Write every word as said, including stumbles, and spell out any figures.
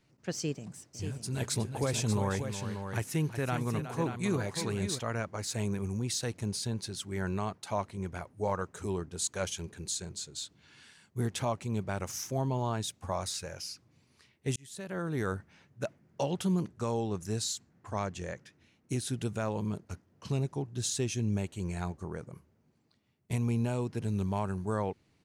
proceedings? Yeah, that's an excellent question, Lori. I think that I'm going to quote you, actually, and start out by saying that when we say consensus, we are not talking about water cooler discussion consensus. We're talking about a formalized process. As you said earlier, the ultimate goal of this project is to develop a clinical decision-making algorithm. And we know that in the modern world,